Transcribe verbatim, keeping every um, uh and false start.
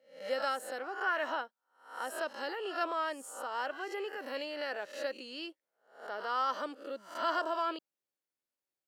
यदा सर्वकारः असफलनिगमान् सार्वजनिकधनेन रक्षति तदाहं क्रुद्धः भवामि।